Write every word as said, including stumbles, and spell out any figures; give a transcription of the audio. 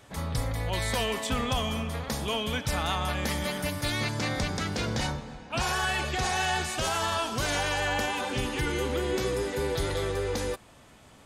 Oh, such a long, lonely time. I guess I'll wait for you.